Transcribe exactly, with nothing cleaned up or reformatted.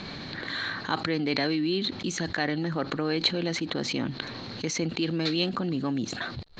Aprender a vivir y sacar el mejor provecho de la situación, es sentirme bien conmigo misma.